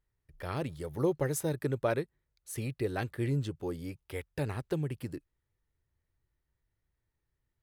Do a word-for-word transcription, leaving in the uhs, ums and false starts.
Car எவ்ளோ பழசா இருக்குன்னு பாரு! சீட் எல்லாம் கிழிஞ்சு போயி கெட்ட நாத்தமடிக்குது.